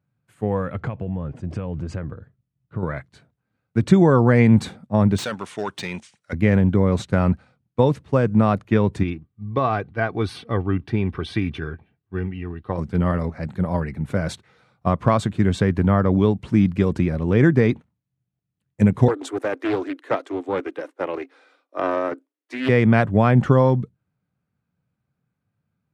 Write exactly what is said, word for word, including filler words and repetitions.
for a couple months until December. Correct. The two were arraigned on December fourteenth, again in Doylestown. Both pled not guilty, but that was a routine procedure. You recall that DiNardo had already confessed. Uh, prosecutors say DiNardo will plead guilty at a later date. In accordance with that deal he'd cut to avoid the death penalty. Uh, D A Matt Weintraub